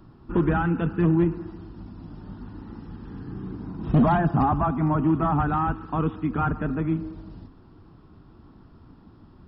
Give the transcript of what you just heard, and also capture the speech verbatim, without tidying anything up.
को बयान करते हुए सिवाय सहाबा के मौजूदा हालात और उसकी कारकर्दगी,